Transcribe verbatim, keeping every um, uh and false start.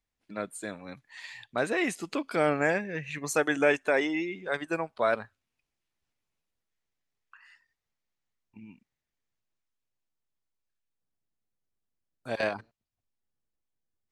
final de semana. Mas é isso, tô tocando, né? A responsabilidade tá aí, a vida não para. Hum, É,